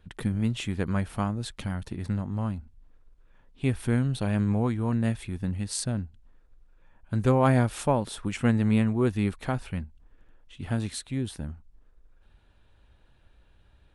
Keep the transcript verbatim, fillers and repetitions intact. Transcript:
and convince you that my father's character is not mine. He affirms I am more your nephew than his son, and though I have faults which render me unworthy of Catherine, she has excused them.